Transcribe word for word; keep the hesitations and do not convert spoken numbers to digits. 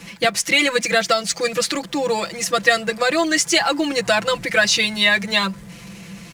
и обстреливать гражданскую инфраструктуру, несмотря на договоренности о гуманитарном прекращении огня.